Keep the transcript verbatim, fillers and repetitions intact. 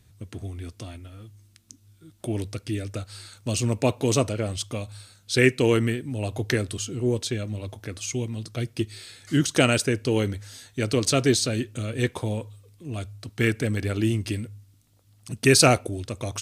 mä puhun jotain kuollutta kieltä, vaan sun on pakko osata ranskaa. Se ei toimi, me ollaan kokeiltu ruotsia, me ollaan kokeiltu suomea, kaikki, yksikään näistä ei toimi. Ja tuolla chatissa Ekho laittoi P T-median linkin kesäkuulta